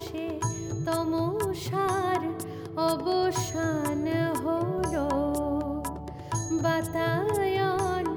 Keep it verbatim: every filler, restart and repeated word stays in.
সে তমসার অবসান হলো বাতায়ন